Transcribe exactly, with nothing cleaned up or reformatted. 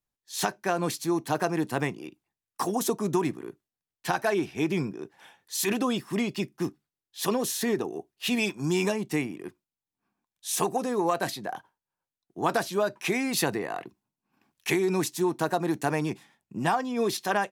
サッカーの質を高めるために高速ドリブル、高いヘディング、鋭いフリーキック、その精度を日々磨いている。そこで私だ。私は経営者である。経営の質を高めるために何をしたら